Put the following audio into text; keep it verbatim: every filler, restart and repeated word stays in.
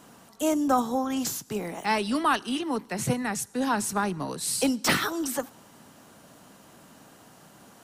in the Holy Spirit. Jumal ilmutas ennast pühas vaimus. In tongues of